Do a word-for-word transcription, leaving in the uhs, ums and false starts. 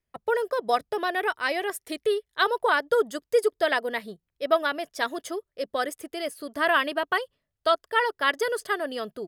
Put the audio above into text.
ଆପଣଙ୍କ ବର୍ତ୍ତମାନର ଆୟର ସ୍ଥିତି ଆମକୁ ଆଦୌ ଯୁକ୍ତିଯୁକ୍ତ ଲାଗୁନାହିଁ, ଏବଂ ଆମେ ଚାହୁଁଛୁ ଏ ପରିସ୍ଥିତିରେ ସୁଧାର ଆଣିବା ପାଇଁ ତତ୍କାଳ କାର୍ଯ୍ୟାନୁଷ୍ଠାନ ନିଅନ୍ତୁ।